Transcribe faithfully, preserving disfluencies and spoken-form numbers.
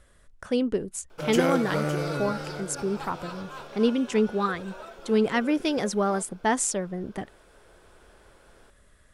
Clean boots, handle a knife, fork, and spoon properly, and even drink wine, doing everything as well as the best servant that